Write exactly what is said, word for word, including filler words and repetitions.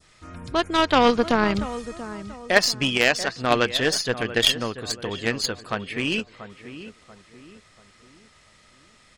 But not all the time. S B S acknowledges the traditional custodians of country